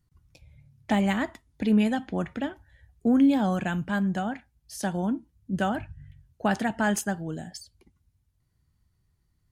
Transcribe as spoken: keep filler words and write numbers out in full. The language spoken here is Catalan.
Tallat, primer de porpra, un lleó rampant d'or, segon, d'or, quatre pals de gules.